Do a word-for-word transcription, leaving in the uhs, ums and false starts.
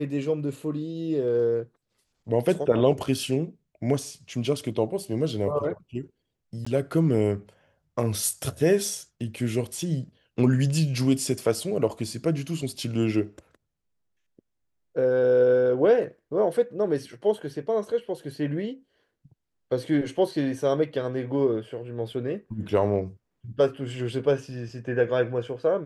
fait des jambes de folie. euh, Bah, en fait, tu as franchement, l'impression, moi, si- tu me diras ce que tu en penses, mais moi, j'ai ouais, l'impression ouais. que il a comme euh, un stress et que, genre, tu sais, il- on lui dit de jouer de cette façon alors que c'est pas du tout son style de jeu. Euh, ouais, ouais, en fait, non, mais je pense que c'est pas un stress, je pense que c'est lui. Parce que je pense que c'est un mec qui a un ego euh, surdimensionné. Clairement. Pas tout- je sais pas si, si tu es d'accord avec moi sur ça,